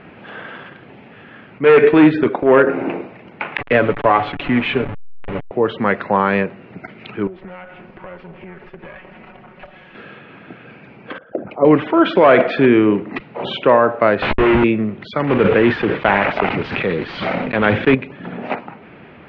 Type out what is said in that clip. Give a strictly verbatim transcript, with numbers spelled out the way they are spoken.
May it please the court and the prosecution, and of course my client, who is not present here today. I would first like to start by stating some of the basic facts of this case, and I think